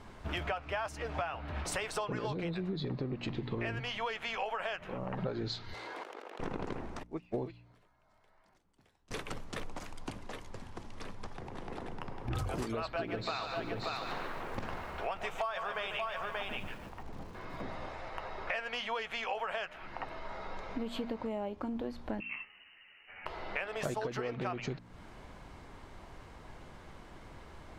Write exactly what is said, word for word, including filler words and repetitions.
You've got gas inbound. Safe zone relocated. Enemy U A V overhead. Gracias. Uy, uy. Back inbound. Back inbound. twenty-five remaining. remaining. Enemy U A V overhead. Luchito, cuidado ahí con tu espalda. Enemy soldier incoming.